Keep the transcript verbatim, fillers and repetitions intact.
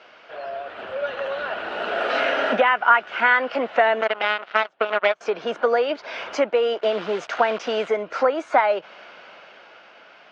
Gav, I can confirm that a man has been arrested. He's believed to be in his twenties, and police say